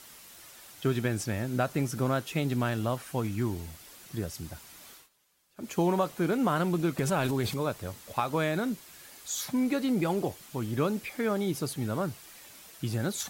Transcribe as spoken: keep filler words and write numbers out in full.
조지 벤슨의 Nothing's Gonna Change My Love For You 들이었습니다. 참 좋은 음악들은 많은 분들께서 알고 계신 것 같아요. 과거에는 숨겨진 명곡 뭐 이런 표현이 있었습니다만 이제는 숨